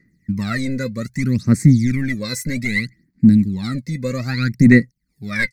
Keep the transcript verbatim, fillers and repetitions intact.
ಬಾಯಿಂದ ಬರ್ತಿರೋ ಹಸಿ ಈರುಳ್ಳಿ ವಾಸನೆಗೆ ನಂಗೆ ವಾಂತಿ ಬರೋ ಹಾಗಾಗ್ತಿದೆ. ವ್ಯಾಕ್